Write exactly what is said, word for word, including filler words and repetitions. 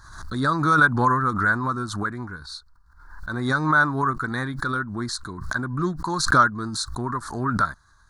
A young girl had borrowed her grandmother's wedding dress, and a young man wore a canary-colored waistcoat and a blue Coast Guardman's coat of old time.